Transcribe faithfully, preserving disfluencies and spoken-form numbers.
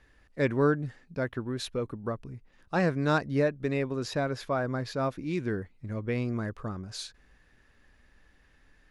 Edward, Doctor Bruce spoke abruptly, I have not yet been able to satisfy myself either in obeying my promise.